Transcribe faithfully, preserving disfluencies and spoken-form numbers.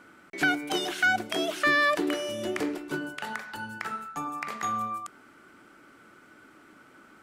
Happy, happy, happy.